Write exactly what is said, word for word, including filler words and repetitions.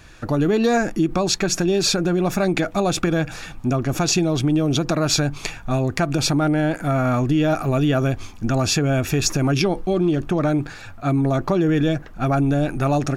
A Colla Vella i pels castellers de Vilafranca, a l'espera del que facin els Minyons a Terrassa el cap de setmana, el dia a la diada de la seva festa major, on hi actuaran amb la Colla Vella a banda de l'altra